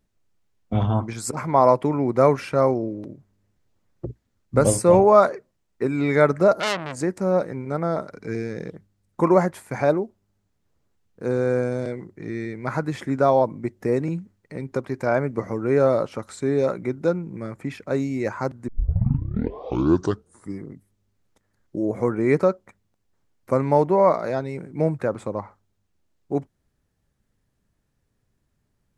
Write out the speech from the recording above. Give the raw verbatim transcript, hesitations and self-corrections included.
اها. مش زحمة على طول ودوشة و... بس بالضبط. هو الغردقة ميزتها ان انا آه، كل واحد في حاله. آه، آه، محدش ليه دعوة بالتاني. انت بتتعامل بحرية شخصية جدا، مفيش اي حد حريتك في وحريتك. فالموضوع يعني ممتع بصراحة.